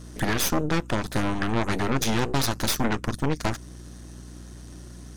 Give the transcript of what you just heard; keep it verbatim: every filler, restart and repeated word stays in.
Il Sud porta una nuova ideologia basata sulle opportunità